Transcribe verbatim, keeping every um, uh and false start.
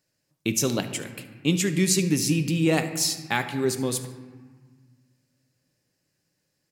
It's electric. Introducing the Z D X, Acura's most